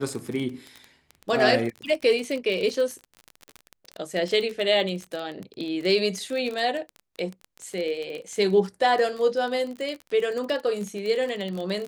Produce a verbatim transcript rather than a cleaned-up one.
sufrí. Bueno, Ay. hay rumores que dicen que ellos, o sea, Jennifer Aniston y David Schwimmer, eh, se, se gustaron mutuamente, pero nunca coincidieron en el momento